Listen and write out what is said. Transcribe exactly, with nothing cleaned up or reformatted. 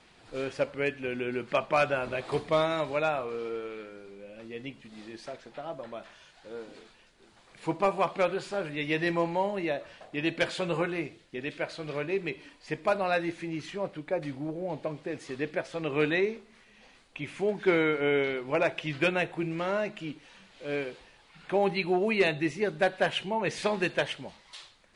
Euh, ça peut être le, le, le papa d'un, d'un copain, voilà. Euh, Yannick, tu disais ça, et cetera. Bon, bah, euh, faut pas avoir peur de ça. Il y a, il y a des moments, il y a, il y a des personnes relais. Il y a des personnes relais, mais c'est pas dans la définition, en tout cas, du gourou en tant que tel. C'est des personnes relais qui font que, euh, voilà, qui donnent un coup de main, qui, euh, quand on dit gourou, il y a un désir d'attachement, mais sans détachement.